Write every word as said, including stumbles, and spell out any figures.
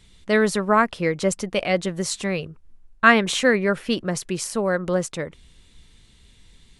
There is a rock here just at the edge of the stream. I am sure your feet must be sore and blistered."